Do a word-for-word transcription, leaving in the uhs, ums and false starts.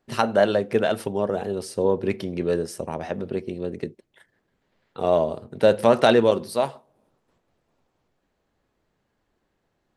حد قال لك كده ألف مرة يعني، بس هو بريكنج باد الصراحة، بحب بريكنج باد جدا. اه انت اتفرجت عليه برضه صح؟